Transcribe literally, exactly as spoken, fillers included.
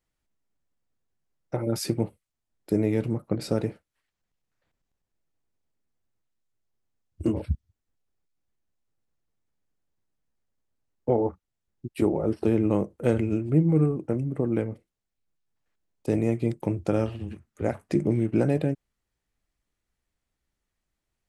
Ah, sí, pues, tiene que ver más con esa área. No, oh, yo igual estoy en lo- el mismo, el mismo problema. Tenía que encontrar práctico, mi plan era